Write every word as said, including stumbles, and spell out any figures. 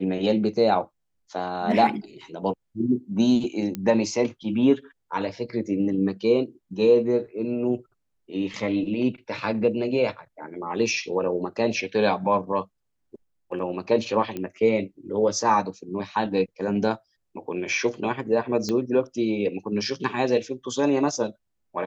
المجال بتاعه. ده فلا حقيقي. احنا برضه دي ده مثال كبير على فكره ان المكان قادر انه يخليك تحقق نجاحك. يعني معلش، ولو ما كانش طلع بره، ولو ما كانش راح المكان اللي هو ساعده في انه يحقق الكلام ده، ما كناش شفنا واحد زي احمد زويل دلوقتي، ما كناش شفنا حاجه زي الفيلم ثانيه مثلا، ولا